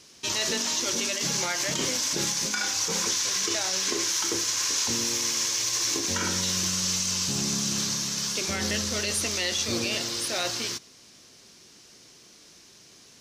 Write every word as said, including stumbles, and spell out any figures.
दस छोटे वाले टमाटर थे डाल टमाटर थोड़े से मैश हो गए, साथ ही